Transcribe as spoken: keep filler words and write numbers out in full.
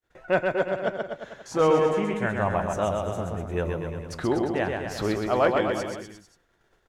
So the T V turns on by itself. That's not a big deal. It's cool. Yeah, sweet. I like it.